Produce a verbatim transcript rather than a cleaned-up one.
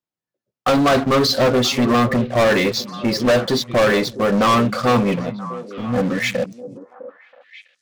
Unlike most other Sri Lankan parties, these leftist parties were non-communal in membership.